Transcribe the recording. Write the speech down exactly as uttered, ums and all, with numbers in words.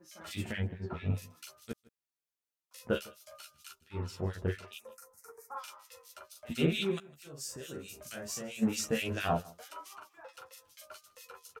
She's drinking something. The P S four thirteen. Maybe you might feel silly by saying these things out.